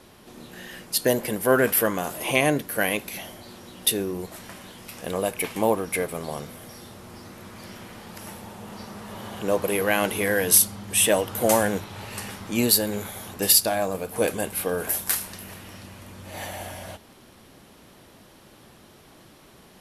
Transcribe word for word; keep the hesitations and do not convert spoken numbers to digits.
It's been converted from a hand crank to an electric motor driven one. Nobody around here has shelled corn using this style of equipment for